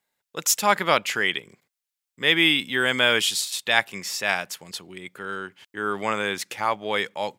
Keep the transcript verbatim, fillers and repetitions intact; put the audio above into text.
Let's talk about trading. Maybe your M O is just stacking sats once a week, or you're one of those cowboy alt